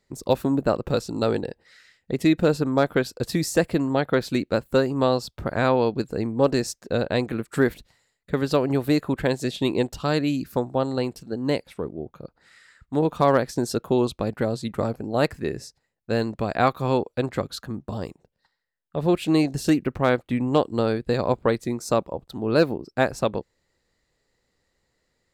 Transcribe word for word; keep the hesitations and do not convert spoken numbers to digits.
often without the person knowing it. A two-person micro, a two-second microsleep at thirty miles per hour with a modest uh, angle of drift can result in your vehicle transitioning entirely from one lane to the next, wrote Walker. More car accidents are caused by drowsy driving like this than by alcohol and drugs combined. Unfortunately, the sleep-deprived do not know they are operating suboptimal levels at suboptimal.